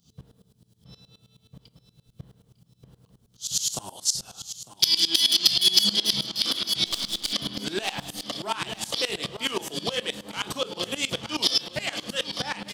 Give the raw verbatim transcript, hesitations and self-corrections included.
Salsa. Left, right, spinning, beautiful women. I couldn't believe it, dude. Hair slicked back.